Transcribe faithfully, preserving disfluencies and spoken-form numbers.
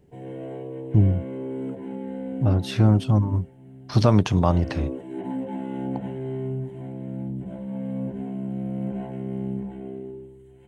음, 아, 지금 좀 부담이 좀 많이 돼.